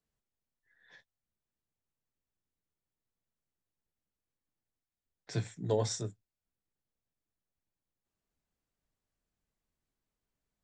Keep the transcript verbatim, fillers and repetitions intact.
Você- Nossa,